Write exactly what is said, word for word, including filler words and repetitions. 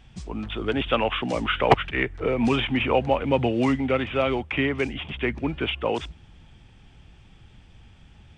Und wenn ich dann auch schon mal im Stau stehe, äh, muss ich mich auch mal immer beruhigen, dass ich sage, okay, wenn ich nicht der Grund des Staus bin,